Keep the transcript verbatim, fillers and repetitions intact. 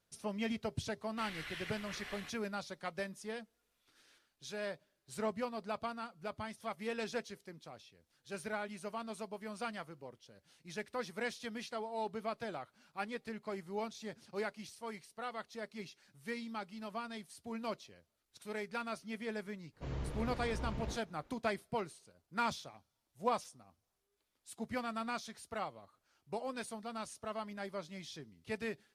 mieli to przekonanie, kiedy będą się kończyły nasze kadencje, że zrobiono dla Pana, dla Państwa wiele rzeczy w tym czasie, że zrealizowano zobowiązania wyborcze i że ktoś wreszcie myślał o obywatelach, a nie tylko i wyłącznie o jakichś swoich sprawach czy jakiejś wyimaginowanej wspólnocie, z której dla nas niewiele wynika. Wspólnota jest nam potrzebna tutaj w Polsce, nasza, własna, skupiona na naszych sprawach, bo one są dla nas sprawami najważniejszymi. Kiedy